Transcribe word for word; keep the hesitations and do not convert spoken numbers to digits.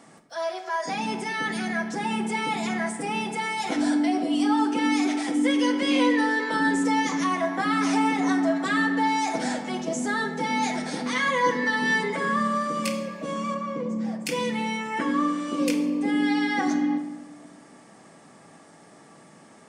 But if I lay down and I play dead and I stay dead, maybe you'll get sick of being the monster out of my head, under my bed. Think you're something out of my nightmares. See me right there.